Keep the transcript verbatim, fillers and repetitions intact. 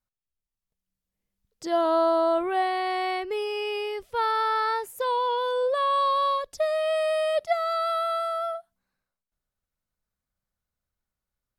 Do, re, mi, fa, sol, la, ti, do.